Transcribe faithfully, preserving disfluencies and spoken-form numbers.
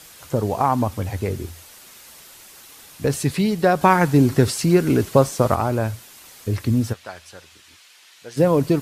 أكثر وأعمق من الحكاية دي. بس في ده بعد التفسير اللي اتفسر على الكنيسة بتاعت سردس دي. بس زي ما قلت